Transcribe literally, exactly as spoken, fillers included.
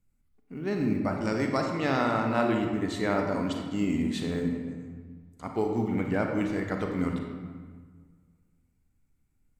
Δεν υπάρχει. Δηλαδή υπάρχει μια ανάλογη υπηρεσία ανταγωνιστική σε... από Google μεριά που ήρθε κατόπιν εορτή.